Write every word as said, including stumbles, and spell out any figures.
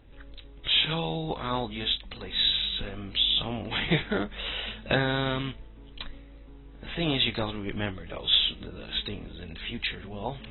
So I'll just place them somewhere. um, the thing is, you gotta remember those, those things in the future as well.